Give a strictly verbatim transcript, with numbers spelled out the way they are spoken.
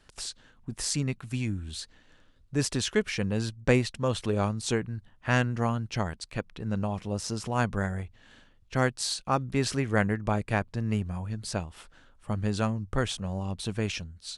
with scenic views. This description is based mostly on certain hand-drawn charts kept in the Nautilus's library, charts obviously rendered by Captain Nemo himself from his own personal observations.